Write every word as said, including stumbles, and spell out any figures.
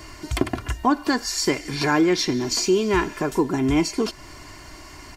Otac se žaljaše na sina kako ga ne sluša